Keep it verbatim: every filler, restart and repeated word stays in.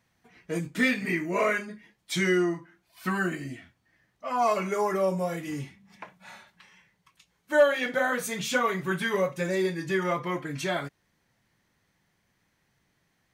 and pin me. One, two, three. Oh, Lord Almighty. Very embarrassing showing for Do Up today in the Do Up Open Challenge.